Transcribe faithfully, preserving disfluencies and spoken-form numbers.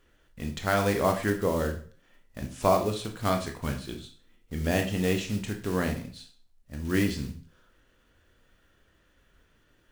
Entirely off your guard and thoughtless of consequences, imagination took the reins, and reason,